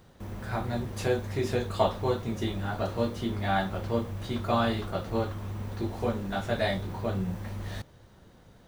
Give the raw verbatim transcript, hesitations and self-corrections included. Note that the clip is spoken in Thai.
ครับงั้นเชิญคือเชิญขอโทษจริงๆนะขอโทษทีมงานขอโทษพี่ก้อยขอโทษทุกคนนักแสดงทุกคน